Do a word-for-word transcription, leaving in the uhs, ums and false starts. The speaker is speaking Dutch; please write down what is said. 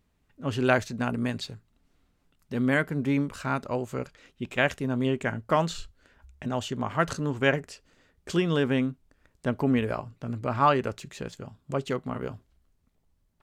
als je luistert naar de mensen. De American Dream gaat over, je krijgt in Amerika een kans en als je maar hard genoeg werkt, clean living, dan kom je er wel. Dan behaal je dat succes wel, wat je ook maar wil.